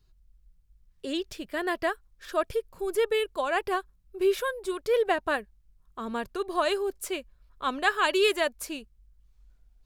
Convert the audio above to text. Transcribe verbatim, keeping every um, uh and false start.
এই ঠিকানাটা সঠিক খুঁজে বের করাটা ভীষণ জটিল ব্যাপার। আমার তো ভয় হচ্ছে আমরা হারিয়ে যাচ্ছি।